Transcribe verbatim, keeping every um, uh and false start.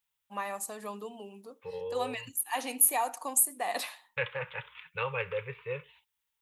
o maior São João do mundo. Oh. Pelo menos a gente se autoconsidera. Não, mas deve ser.